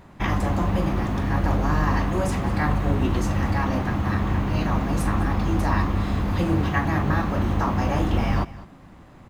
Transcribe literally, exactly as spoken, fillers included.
อาจจะต้องเป็นอย่างนั้นนะคะแต่ว่าด้วยสถานการณ์โควิดหรือสถานการณ์อะไรต่างๆทำให้เราไม่สามารถที่จะพยุงพนักงานมากกว่านี้ต่อไปได้อีกแล้ว